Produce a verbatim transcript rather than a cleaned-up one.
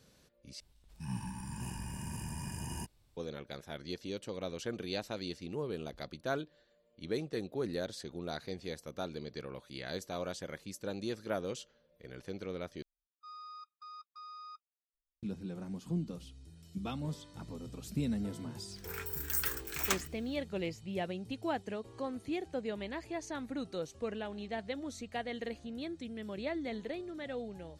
y si pueden alcanzar dieciocho grados en Riaza, diecinueve en la capital y veinte en Cuéllar, según la Agencia Estatal de Meteorología. A esta hora se registran diez grados en el centro de la ciudad. Lo celebramos juntos. Vamos a por otros cien años más. Este miércoles, día veinticuatro, concierto de homenaje a San Frutos por la Unidad de Música del Regimiento Inmemorial del Rey número uno.